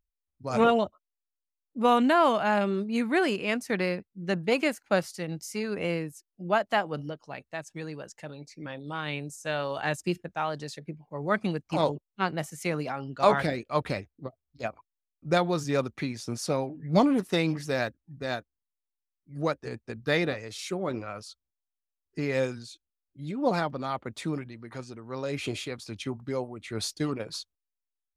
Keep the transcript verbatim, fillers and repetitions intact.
Well, well, no, um, you really answered it. The biggest question too is what that would look like. That's really what's coming to my mind. So as speech pathologists or people who are working with Oh, people, not necessarily on guard. okay, okay. Right. Yeah. That was the other piece. And so one of the things that that what the, the data is showing us is you will have an opportunity because of the relationships that you'll build with your students